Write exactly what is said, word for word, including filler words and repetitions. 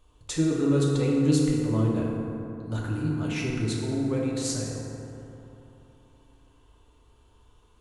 Two of the most dangerous people I know. Luckily, my ship is all ready to sail.